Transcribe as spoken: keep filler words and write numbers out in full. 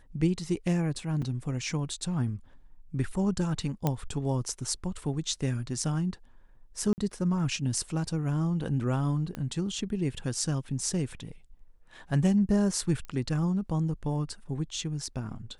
beat the air at random for a short time, before darting off towards the spot for which they are designed, so did the Marchioness flutter round and round until she believed herself in safety, and then bear swiftly down upon the port for which she was bound.